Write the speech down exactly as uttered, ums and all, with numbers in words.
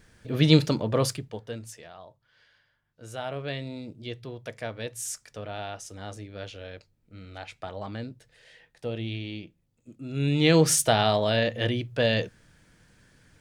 Vidím v tom obrovský potenciál. Zároveň je tu taká vec, ktorá sa nazýva, že náš parlament, ktorý neustále rípe